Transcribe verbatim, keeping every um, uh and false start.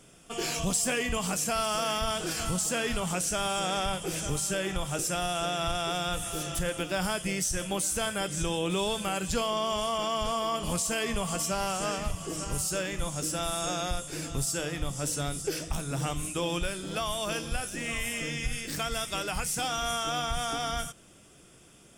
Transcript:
حسین و حسن حسین و حسن حسین و حسن طبق حدیث مستند لولو مرجان حسین و حسن حسین و حسن حسین و حسن الحمدلله الذی خلق الحسن